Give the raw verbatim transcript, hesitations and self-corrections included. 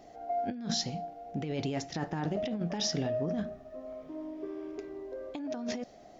No sé, deberías tratar de preguntárselo al Buda. Entonces